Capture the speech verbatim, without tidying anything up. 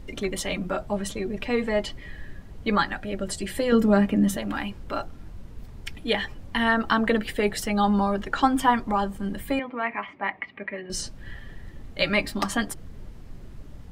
the same, but obviously with COVID you might not be able to do field work in the same way. But yeah, um, I'm going to be focusing on more of the content rather than the field work aspect because it makes more sense.